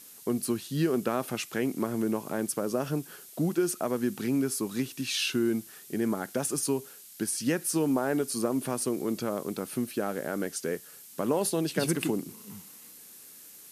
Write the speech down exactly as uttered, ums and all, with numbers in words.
Und so hier und da versprengt machen wir noch ein, zwei Sachen. Gut ist, aber wir bringen das so richtig schön in den Markt. Das ist so bis jetzt so meine Zusammenfassung unter, unter fünf Jahre Air Max Day. Balance noch nicht ganz gefunden.